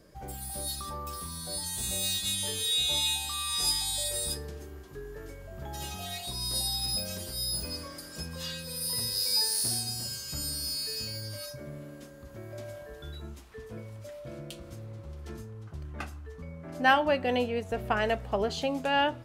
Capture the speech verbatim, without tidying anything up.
Now we're going to use the finer polishing burr